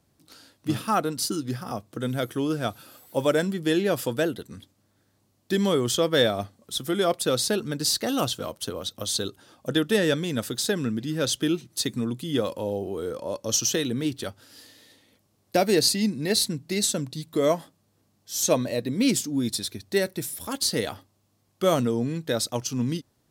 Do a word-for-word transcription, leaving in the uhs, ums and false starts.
Vi har den tid, vi har på den her klode her, og hvordan vi vælger at forvalte den, det må jo så være selvfølgelig op til os selv, men det skal også være op til os, os selv. Og det er jo der, jeg mener, for eksempel med de her spilteknologier og, og, og sociale medier, der vil jeg sige, næsten det, som de gør, som er det mest uetiske, det er, at det fratager børn og unge deres autonomi.